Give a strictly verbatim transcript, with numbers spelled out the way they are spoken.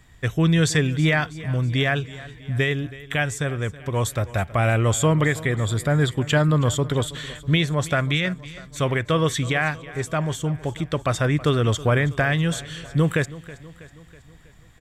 de junio es el Día Mundial del Cáncer de Próstata. Para los hombres que nos están escuchando, nosotros mismos también, sobre todo si ya estamos un poquito pasaditos de los cuarenta años, nunca